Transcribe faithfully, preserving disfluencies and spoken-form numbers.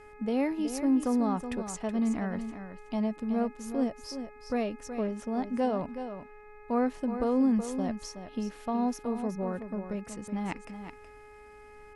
There he there swings he aloft swings twixt heaven and earth, and, earth, and if the and rope if the slips, slips, breaks, breaks, or is let, or is go, let go, or if the or bowline slips, slips, he falls, he falls overboard, overboard or breaks his neck. His neck.